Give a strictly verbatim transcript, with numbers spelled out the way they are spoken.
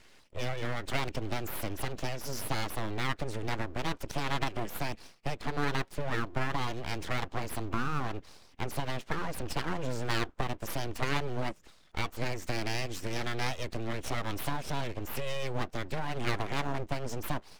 you're, you're trying to convince, in some cases, uh, some Americans who've never been up to Canada to say, hey, come on up to Alberta and, and try to play some ball. And, and so there's probably some challenges in that, but at the same time, with uh, today's day and age, the internet, you can reach out on social, you can see what they're doing, how they're handling things, and so